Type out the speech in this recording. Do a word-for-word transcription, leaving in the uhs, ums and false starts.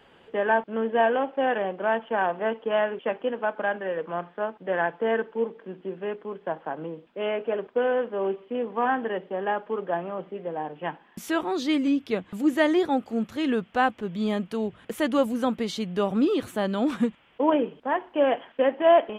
C'est là que nous allons faire un grand champ avec elle. Chacune va prendre les morceaux de la terre pour cultiver pour sa famille. Et qu'elles peuvent aussi vendre cela pour gagner aussi de l'argent. Sœur Angélique, vous allez rencontrer le pape bientôt. Ça doit vous empêcher de dormir, ça, non? Oui, parce que c'était